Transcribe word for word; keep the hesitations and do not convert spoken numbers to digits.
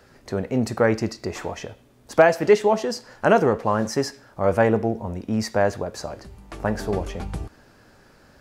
to an integrated dishwasher. Spares for dishwashers and other appliances are available on the eSpares website. Thanks for watching.